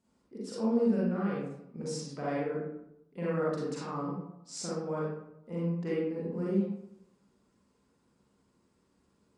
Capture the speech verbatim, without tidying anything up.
"It's only the ninth, Missus Baggert," interrupted Tom, somewhat indignantly.